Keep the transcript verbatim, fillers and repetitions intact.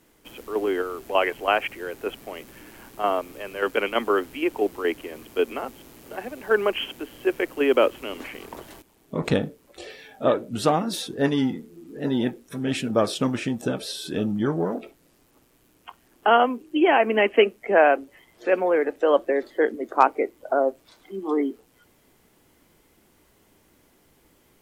earlier, well, I guess last year at this point. Um, and there have been a number of vehicle break-ins, but not. I haven't heard much specifically about snow machines. Okay. Uh, Zaz, any any information about snow machine thefts in your world? Um, yeah, I mean, I think uh, similar to Philip, there's certainly pockets of thievery